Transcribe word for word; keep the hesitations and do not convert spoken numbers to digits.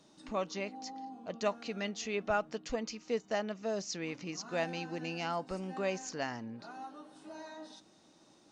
project, a documentary about the twenty-fifth anniversary of his Grammy-winning album Graceland.